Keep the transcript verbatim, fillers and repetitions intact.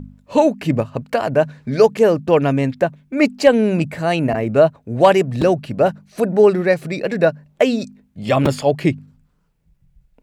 ꯍꯧꯈꯤꯕ ꯍꯞꯇꯥꯗ ꯂꯣꯀꯦꯜ ꯇꯣꯔꯅꯥꯃꯦꯟꯠꯇ ꯃꯤꯆꯪ-ꯃꯤꯈꯥꯏ ꯅꯥꯏꯕ ꯋꯥꯔꯦꯞ ꯂꯧꯈꯤꯕ ꯐꯨꯠꯕꯣꯜ ꯔꯦꯐ꯭ꯔꯤ ꯑꯗꯨꯗ ꯑꯩ ꯌꯥꯝꯅ ꯁꯥꯎꯈꯤ ꯫